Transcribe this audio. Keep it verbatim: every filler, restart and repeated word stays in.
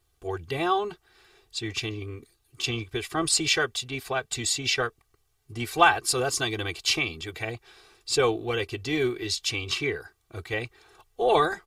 board down. So you're changing changing pitch from C sharp to D flat to C sharp, D flat. So that's not going to make a change, okay? So what I could do is change here, okay? Or